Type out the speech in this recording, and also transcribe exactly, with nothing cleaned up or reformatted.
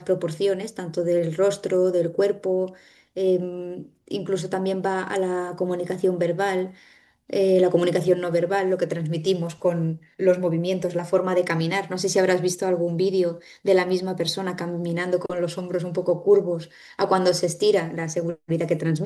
proporciones, tanto del rostro, del cuerpo, em, incluso también va a la comunicación verbal, eh, la comunicación no verbal, lo que transmitimos con los movimientos, la forma de caminar. No sé si habrás visto algún vídeo de la misma persona caminando con los hombros un poco curvos a cuando se estira, la seguridad que transmite.